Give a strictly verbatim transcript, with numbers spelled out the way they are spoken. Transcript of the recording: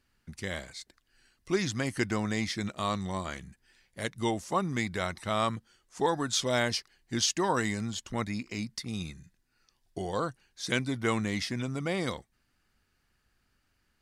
Please make a donation online at gofundme.com forward slash historians 2018 or send a donation in the mail.